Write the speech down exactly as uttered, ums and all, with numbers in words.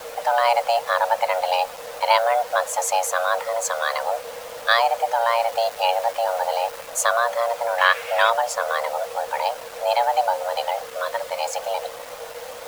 തൊള്ളായിരത്തി അറുപത്തിരണ്ടിലെ രമൺ മഗ്സസെ സമാധാന സമ്മാനവും ആയിരത്തി തൊള്ളായിരത്തി എഴുപത്തി ഒമ്പതിലെ സമാധാനത്തിനുള്ള നോബൽ സമ്മാനവും ഉൾപ്പെടെ നിരവധി ബഹുമതികൾ മദർ തെരേസയ്ക്ക് ലഭിച്ചു.